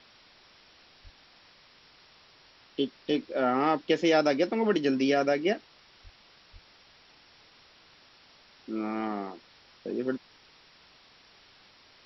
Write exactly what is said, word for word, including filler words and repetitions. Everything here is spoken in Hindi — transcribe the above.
टिक टिक। हाँ, अब कैसे याद आ गया तुमको? बड़ी जल्दी याद आ गया। हाँ, तो ये बड़ी